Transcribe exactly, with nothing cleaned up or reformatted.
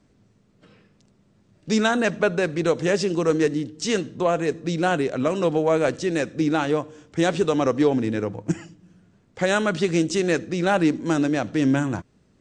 သီလနဲ့ပတ်သက်ပြီးတော့ဘုရားရှင်ကိုယ်တော်မြတ်ကြီးကျင့်သွားတဲ့သီလတွေအလောင်းတော်ဘဝကကျင့်တဲ့သီလရောဘုရားဖြစ်တော်မှာတော့ပြောမနေနဲ့တော့ပေါ့ဘုရားမဖြစ်ခင်ကျင့်တဲ့သီလတွေမှန်သမျှပင်ပန်းလား